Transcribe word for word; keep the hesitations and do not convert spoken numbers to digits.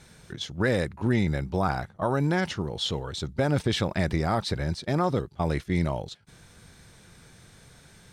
Red, green, and black are a natural source of beneficial antioxidants and other polyphenols.